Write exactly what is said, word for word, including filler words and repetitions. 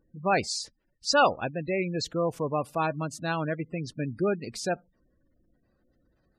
Advice. So, I've been dating this girl for about five months now, and everything's been good except